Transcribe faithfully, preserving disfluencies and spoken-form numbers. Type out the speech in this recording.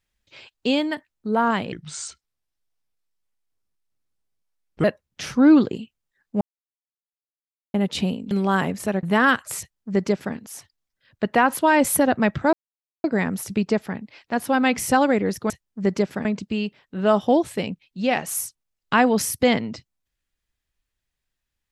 in lives that truly want a change, in lives that are, that's the difference. But that's why I set up my pro programs to be different. That's why my accelerator is going to be the different, going to be the whole thing. Yes, I will spend